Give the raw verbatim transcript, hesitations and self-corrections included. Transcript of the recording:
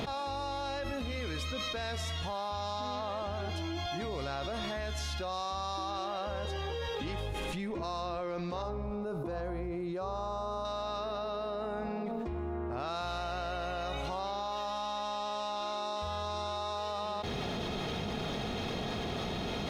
Here is the best part. You'll have a head start if you are among the very young at heart.